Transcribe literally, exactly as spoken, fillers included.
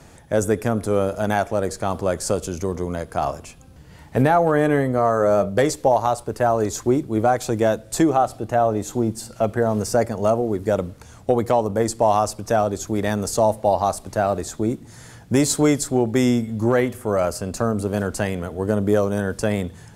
as they come to a, an athletics complex such as Georgia Gwinnett College. And now we're entering our uh, baseball hospitality suite. We've actually got two hospitality suites up here on the second level. We've got a, what we call the baseball hospitality suite and the softball hospitality suite. These suites will be great for us in terms of entertainment. We're going to be able to entertain